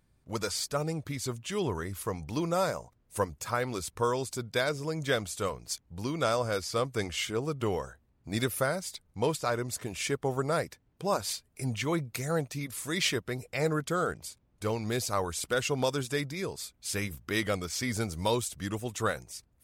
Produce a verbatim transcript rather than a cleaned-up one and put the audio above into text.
with a stunning piece of jewelry from Blue Nile. From timeless pearls to dazzling gemstones, Blue Nile has something she'll adore. Need it fast? Most items can ship overnight. Plus, enjoy guaranteed free shipping and returns. Don't miss our special Mother's Day deals. Save big on the season's most beautiful trends.